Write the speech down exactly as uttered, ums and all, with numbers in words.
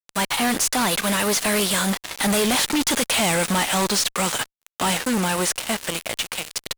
My parents died when I was very young, and they left me to the care of my eldest brother, by whom I was carefully educated.